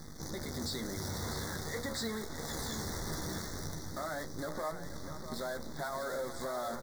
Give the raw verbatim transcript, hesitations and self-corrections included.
I think it can see me. It can see me. Alright, no problem. Because I have the power of, uh...